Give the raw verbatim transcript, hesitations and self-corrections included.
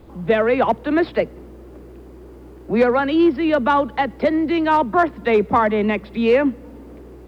very optimistic. We are uneasy about attending our birthday party next year.